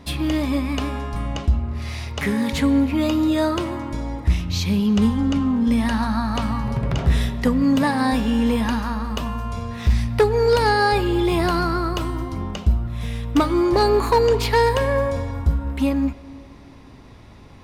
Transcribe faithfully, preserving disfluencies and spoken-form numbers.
歌中缘由谁明了？冬来了，冬来了，茫茫红尘变。